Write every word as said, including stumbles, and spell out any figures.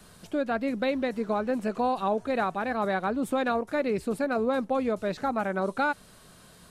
Postuetatik behin betiko aldentzeko aukera paregabea galdu zuen aurkari zuzena duen Pollo Peskamarren aurka.